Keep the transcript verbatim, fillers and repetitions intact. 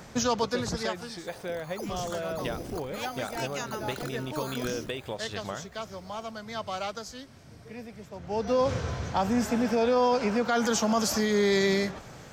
Dus wel αποτέλεσε διαθέσεις. Het is echt uh, helemaal uh, ja. voor, hè? Ja, ja, een beetje meer niveau nieuwe B-klasse, zeg maar. Κάθε ομάδα με μία παράταση. Κρίθηκε στον πόντο. Αυτή τη στιγμή θεωρώ οι δύο καλύτερες ομάδες στη...